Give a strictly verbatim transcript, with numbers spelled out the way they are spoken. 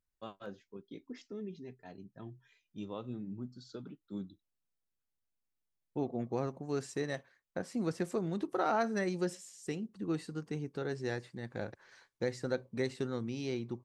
porque costumes, né, cara? Então, envolve muito sobre tudo. Pô, concordo com você, né? Assim, você foi muito pra Ásia, né? E você sempre gostou do território asiático, né, cara? Questão da gastronomia e do